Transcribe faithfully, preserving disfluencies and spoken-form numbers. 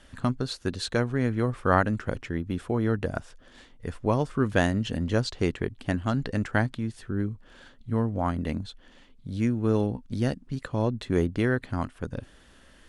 encompass the discovery of your fraud and treachery before your death. If wealth, revenge, and just hatred can hunt and track you through your windings, you will yet be called to a dear account for this.